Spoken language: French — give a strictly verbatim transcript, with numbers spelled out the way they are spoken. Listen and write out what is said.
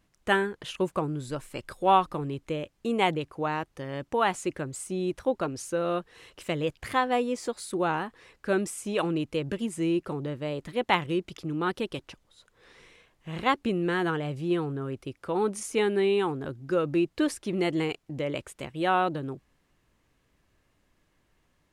Tant, je trouve qu'on nous a fait croire qu'on était inadéquate, euh, pas assez comme ci, trop comme ça, qu'il fallait travailler sur soi, comme si on était brisé, qu'on devait être réparé puis qu'il nous manquait quelque chose. Rapidement dans la vie, on a été conditionnés, on a gobé tout ce qui venait de l'extérieur, de nos